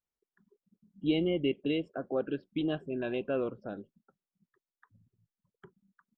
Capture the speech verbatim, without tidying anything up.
Tiene de tres a cuatro espinas en la aleta dorsal.